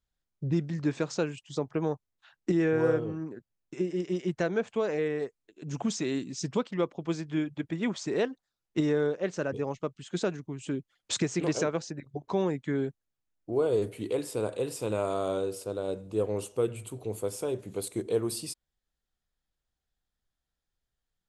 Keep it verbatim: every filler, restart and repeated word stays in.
débile de faire ça, juste tout simplement. Et, Ouais. euh, et, et- et ta meuf, toi, elle- du coup, c'est c'est toi qui lui as proposé de, de payer ou c'est elle? Et euh, elle, ça la dérange pas plus que ça, du coup, ce- parce qu'elle sait que Non, les elle- serveurs, c'est des gros cons et que. ouais, et puis elle, ça la, elle, ça la, ça la dérange pas du tout qu'on fasse ça. Et puis parce que elle aussi,